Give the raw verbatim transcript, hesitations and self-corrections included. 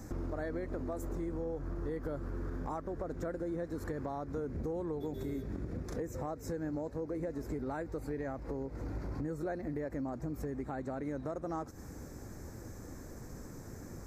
Private bus थी वो एक ऑटो पर चढ़ गई है, जिसके बाद दो लोगों की इस हादसे में मौत हो गई है, जिसकी लाइव तस्वीरें आपको न्यूज़ लाइन इंडिया के माध्यम से दिखाई जा रही हैं। दर्दनाक